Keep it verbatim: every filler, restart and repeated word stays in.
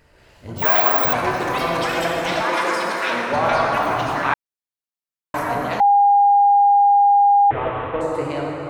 to him